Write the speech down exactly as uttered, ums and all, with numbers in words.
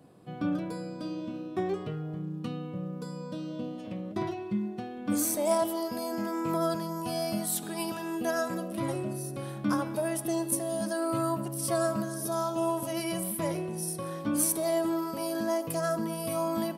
It's seven in the morning, yeah, you're screaming down the place. I burst into the room, pajamas all over your face. You stare at me like I'm the only